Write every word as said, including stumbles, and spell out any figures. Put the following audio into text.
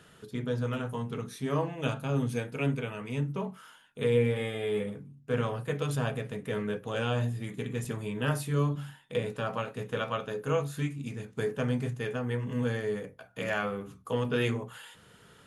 Estoy pensando en la construcción acá de un centro de entrenamiento, eh, pero más que todo, o sea, que, te, que donde pueda decir que sea un gimnasio, eh, está la par- que esté la parte de CrossFit y después también que esté también, un, eh, eh, al- ¿cómo te digo?